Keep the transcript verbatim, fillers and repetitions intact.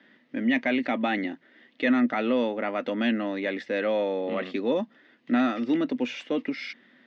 με μια καλή καμπάνια και έναν καλό γραβατωμένο γυαλιστερό mm. αρχηγό, να δούμε το ποσοστό τους